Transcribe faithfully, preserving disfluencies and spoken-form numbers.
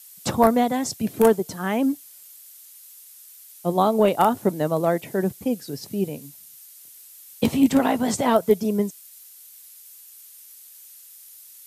torment us before the time. A long way off from them, a large herd of pigs was feeding. If you drive us out, the demons